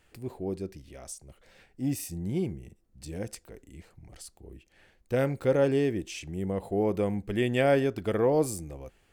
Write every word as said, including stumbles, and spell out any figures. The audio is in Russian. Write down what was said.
выходят ясных, и с ними дядька их морской. Там королевич мимоходом пленяет Грозного,